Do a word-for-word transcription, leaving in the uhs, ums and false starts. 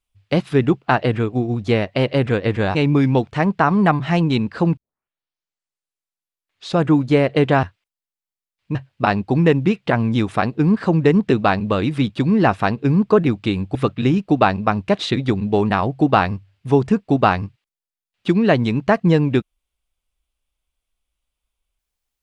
S V A R U U E R R A ngày mười một tháng tám năm hai nghìn không trăm Soaruye Era. Bạn cũng nên biết rằng nhiều phản ứng không đến từ bạn bởi vì chúng là phản ứng có điều kiện của vật lý của bạn bằng cách sử dụng bộ não của bạn, vô thức của bạn. Chúng là những tác nhân được